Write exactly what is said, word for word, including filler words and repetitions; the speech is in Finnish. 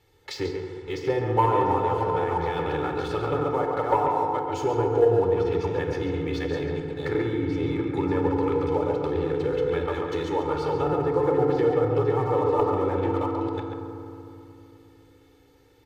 Sen maailman, johon mä elän, jos sanotaan vaikkapa Suomen kommunististen ihmisten kriisiin, kun neuvottelut vuodesta vihjeeksi meillä johtiin Suomessa. On tämmöisiä kokemuksia, joita on tosi hankala saada niille liikaa.